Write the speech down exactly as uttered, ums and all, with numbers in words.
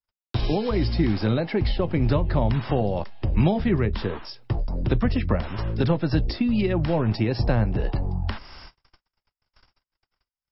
Always choose electric shopping dot com for Morphy Richards, the British brand that offers a two-year warranty as standard.